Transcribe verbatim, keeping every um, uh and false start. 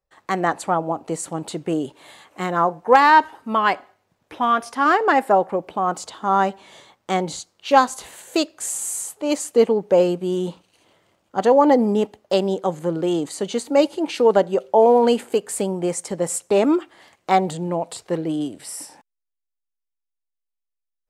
And that's where I want this one to be. And I'll grab my plant tie, my Velcro plant tie, and just fix this little baby. I don't want to nip any of the leaves. So just making sure that you're only fixing this to the stem and not the leaves.